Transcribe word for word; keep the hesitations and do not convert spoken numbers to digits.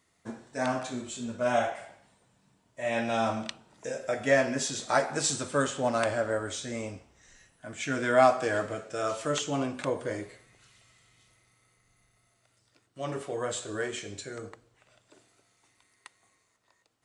down tubes in the back. And um, again, this is I, this is the first one I have ever seen. I'm sure they're out there, but the first one in Kopek. Wonderful restoration too.